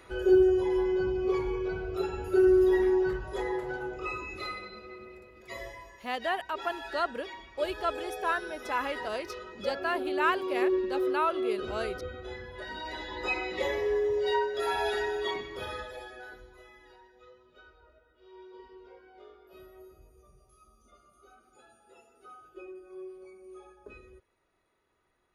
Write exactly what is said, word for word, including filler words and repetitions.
हैदर अपन कब्र ओहि कब्रिस्तानमे चाहैत अछि जतय हिलालकेँ दफनाओल गेल अछि।